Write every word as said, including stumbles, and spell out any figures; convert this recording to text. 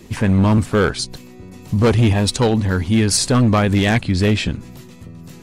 and mum first. But he has told her he is stung by the accusation.